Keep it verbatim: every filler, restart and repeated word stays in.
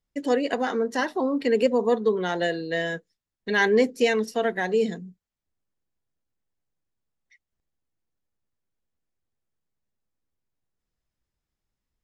في طريقة بقى، ما انت عارفة ممكن اجيبها برضو من على ال من على النت، يعني اتفرج عليها.